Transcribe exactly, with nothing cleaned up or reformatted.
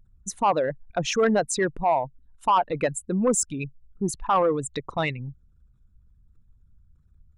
His father, Ashur Natsir Pal, fought against the Muski, whose power was declining.